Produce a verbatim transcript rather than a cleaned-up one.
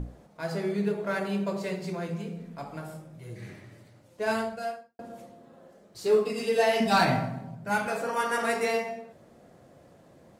अशा विविध प्राणी पक्ष्यांची माहिती आपणास घ्यायची. त्यानंतर शेवटी दिलेला आहे गाय. तर आपल्या सर्वांना माहिती आहे